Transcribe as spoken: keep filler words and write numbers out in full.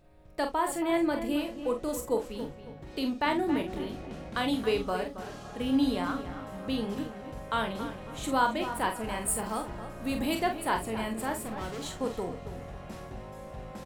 तपासण्यांमध्ये otoscopy, tympanometry आणि weber, रिनिया, Bing आणि Schwabach चाचण्यांसह विभेदक चाचण्यांचा समावेश होतो.